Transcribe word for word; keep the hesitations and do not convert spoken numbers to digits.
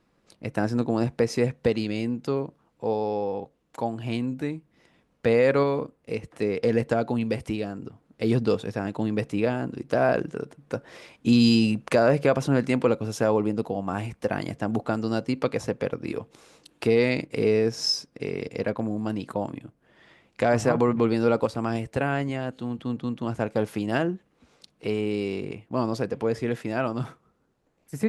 Están haciendo como una especie de experimento o con gente, pero este, él estaba como investigando. Ellos dos estaban como investigando y tal, ta, ta, ta. Y cada vez que va pasando el tiempo, la cosa se va volviendo como más extraña. Están buscando una tipa que se perdió, que es, eh, era como un manicomio. Cada vez se va Ajá. vol- volviendo la cosa más extraña, tum, tum, tum, tum, hasta que al final, eh, bueno, no sé, ¿te puedo decir el final o no?